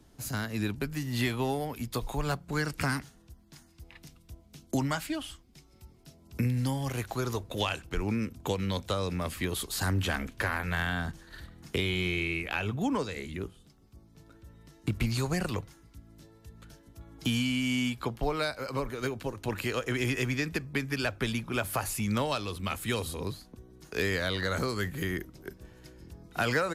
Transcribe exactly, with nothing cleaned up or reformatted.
Y de repente llegó y tocó la puerta un mafioso. No recuerdo cuál, pero un connotado mafioso, Sam Giancana, eh, alguno de ellos, y pidió verlo. Y Coppola, porque, porque evidentemente la película fascinó a los mafiosos, eh, al grado de que, al grado de